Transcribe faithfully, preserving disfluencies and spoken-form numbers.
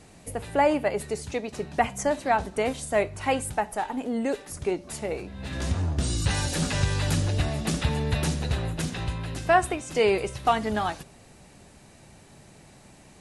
The flavour is distributed better throughout the dish, so it tastes better and it looks good too. First thing to do is to find a knife.